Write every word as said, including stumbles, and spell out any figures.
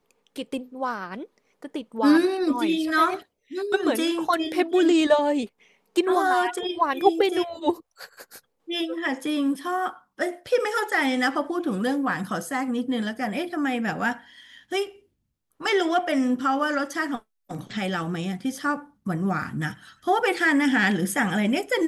กิตติดหวานก็ติดหอืวานมหน่อจยริงๆใช่ไหมเนาะอืมันมเหมือนจริงคนจริงเพชรบุจริงรีเลย กินเออหวานจริงหวานจริงทุกเมนู จริงจริงค่ะจริงชอบเอ้ยพี่ไม่เข้าใจนะพอพูดถึงเรื่องหวานขอแทรกนิดนึงแล้วกันเอ๊ะทำไมแบบว่าเฮ้ยไม่รู้ว่าเป็นเพราะว่ารสชาติของของไทยเราไหมอะที่ชอบหวานหวานนะเพราะว่าไปทานอาหารหรือสั่งอะไรเนี่ยจะ